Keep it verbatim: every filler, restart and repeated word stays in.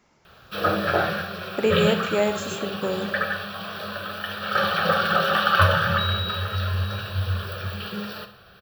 Привет, яйца судьбы.